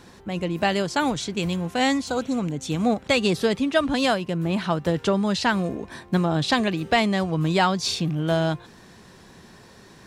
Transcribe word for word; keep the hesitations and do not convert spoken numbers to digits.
每个礼拜六上午十点零五分收听我们的节目，带给所有听众朋友一个美好的周末上午。那么上个礼拜呢，我们邀请了